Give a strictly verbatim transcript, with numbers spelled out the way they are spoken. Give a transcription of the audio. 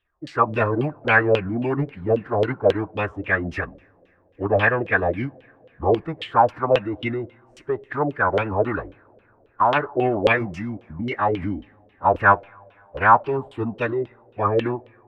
यी शब्दहरू प्रायः न्युमेरिक यन्त्रहरूका रूपमा सिकाइन्छन्। उदाहरणका लागि भौतिक शास्त्रमा देखिने स्पेक्ट्रमका रङहरूलाई आरओवाइजी बीआईजी अर्थात् रातो, सुन्तले, पहेँलो